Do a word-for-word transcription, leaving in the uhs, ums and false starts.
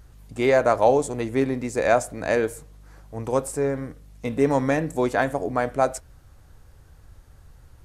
gehe ja da raus und ich will in diese ersten elf. Und trotzdem, in dem Moment, wo ich einfach um meinen Platz